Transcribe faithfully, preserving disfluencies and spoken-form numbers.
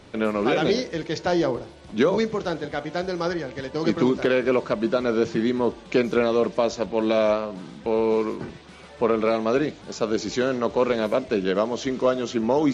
No, no Para mí, el que está ahí ahora. ¿Yo? Muy importante, el capitán del Madrid, al que le tengo que preguntar. ¿Y tú crees que los capitanes decidimos qué entrenador pasa por la por, por el Real Madrid? Esas decisiones no corren aparte. Llevamos cinco años sin Mou y